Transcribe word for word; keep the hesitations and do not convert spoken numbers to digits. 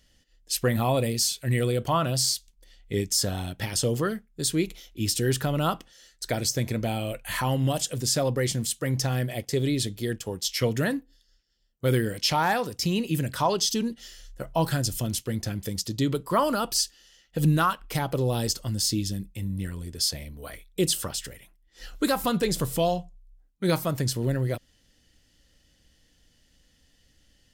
The spring holidays are nearly upon us. It's uh, Passover this week. Easter is coming up. It's got us thinking about how much of the celebration of springtime activities are geared towards children. Whether you're a child, a teen, even a college student, there are all kinds of fun springtime things to do. But grown-ups have not capitalized on the season in nearly the same way. It's frustrating. We got fun things for fall. We got fun things for winter. We got